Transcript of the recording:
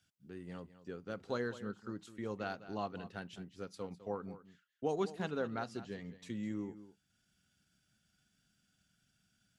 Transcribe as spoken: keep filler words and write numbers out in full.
you know, you know that players and recruits feel that love and attention because that's so important. What was kind of their messaging to you